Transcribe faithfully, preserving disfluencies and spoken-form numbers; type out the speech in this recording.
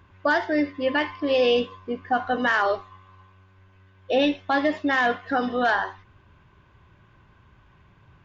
Once evacuated to Cockermouth in what is now Cumbria.